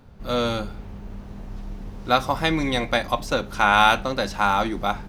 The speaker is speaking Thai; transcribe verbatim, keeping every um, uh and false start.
เออแล้วเขาให้มึงยังไป observe class ตั้งแต่เช้าอยู่ปะ